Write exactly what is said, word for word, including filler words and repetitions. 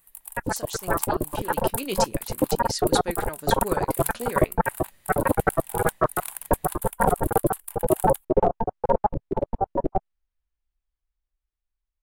such things being purely community activities were spoken of as work and clearing.